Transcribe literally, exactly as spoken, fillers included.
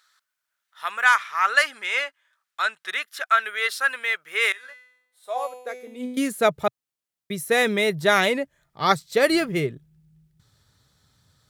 हमरा हालहि में अंतरिक्ष अन्वेषण में भेल सब तकनीकी सफलताक विषय में जानि आश्चर्य भेल।